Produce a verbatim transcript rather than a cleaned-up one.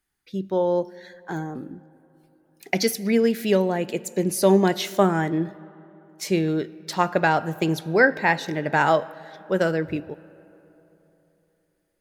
people. Um, I just really feel like it's been so much fun to talk about the things we're passionate about with other people.